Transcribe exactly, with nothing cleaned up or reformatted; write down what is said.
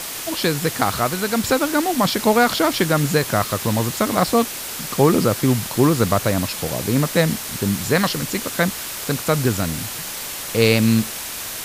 או שזה ככה, וזה גם בסדר גמור, מה שקורה עכשיו, שגם זה ככה. כלומר, זה צריך לעשות, קראו לזה אפילו, קראו לזה בת הים השחורה. ואם אתם, זה מה שמציג לכם, אתם קצת גזענים.